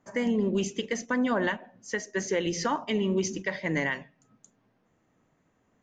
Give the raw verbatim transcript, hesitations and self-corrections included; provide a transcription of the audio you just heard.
en lingüística española, se especializó en lingüística general.